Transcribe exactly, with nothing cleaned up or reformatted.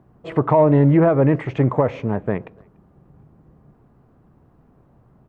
for calling in. You have an interesting question, I think.